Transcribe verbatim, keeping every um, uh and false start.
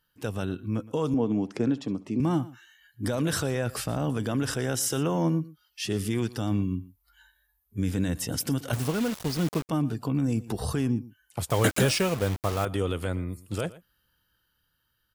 אבל מאוד מאוד מעודכנת שמתאימה גם לחיי הכפר וגם לחיי הסלון שהביאו אותם מוונציה. זאת אומרת, הדברים האלה חוזרים כל פעם בכל מיני היפוכים. אז אתה רואה קשר בין פלדיו לבין זה?